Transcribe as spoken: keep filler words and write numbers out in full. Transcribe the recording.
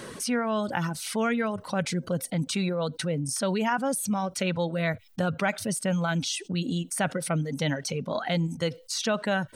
six-year-old, I have four-year-old quadruplets and two-year-old twins. So we have a small table where the breakfast and lunch we eat separate from the dinner table. And the Stroke